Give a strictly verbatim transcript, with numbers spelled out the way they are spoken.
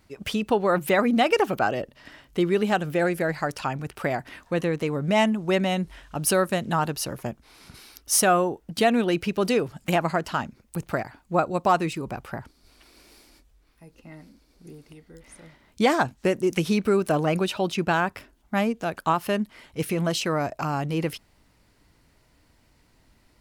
people were very negative about it. They really had a very, very hard time with prayer, whether they were men, women, observant, not observant. So generally, people do. They have a hard time with prayer. What what bothers you about prayer? I can't read Hebrew, so... Yeah, the, the Hebrew, the language holds you back, right? Like often, if you, unless you're a, a native